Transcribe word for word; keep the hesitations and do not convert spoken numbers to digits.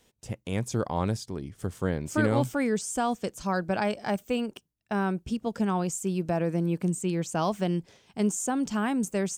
to answer honestly for friends. For, you know, well, for yourself, it's hard, but I, I think um, people can always see you better than you can see yourself. And, and sometimes there's